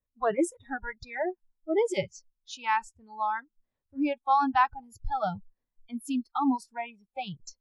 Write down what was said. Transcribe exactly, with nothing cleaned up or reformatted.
"What is it, Herbert, dear? What is it?" she asked in alarm, for he had fallen back on his pillow, and seemed almost ready to faint.